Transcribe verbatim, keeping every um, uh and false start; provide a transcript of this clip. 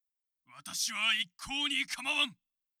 私は一向に構わん。